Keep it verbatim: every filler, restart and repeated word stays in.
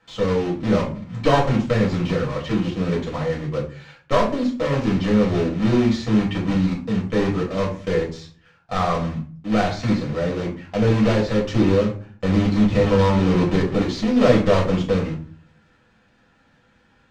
So, you know, Dolphins fans in general, I shouldn't just limit it to Miami, but Dolphins fans in general really seem to be in favor of Fitz um, last season, right? Like, I know you guys had Tua, and he, he came along a little bit, but it seemed like Dolphins fans